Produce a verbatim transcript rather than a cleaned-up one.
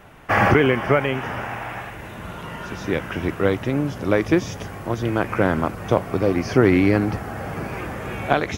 Brilliant running. C C F critic ratings, the latest. Aussie Matt Graham up top with eighty-three, and Alex